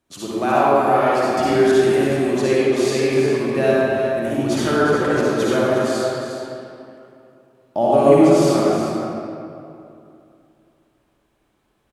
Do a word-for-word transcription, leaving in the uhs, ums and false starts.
With loud cries and tears to him who was able to save him from death, and he was heard because of his reverence. Although he was a son,